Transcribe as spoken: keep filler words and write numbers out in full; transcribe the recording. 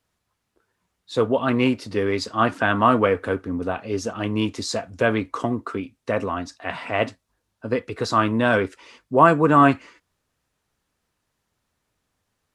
So what I need to do is, I found my way of coping with that is that I need to set very concrete deadlines ahead of it, because I know if, why would I